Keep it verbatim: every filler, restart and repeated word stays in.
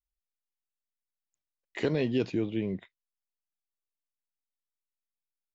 Can I get you a drink?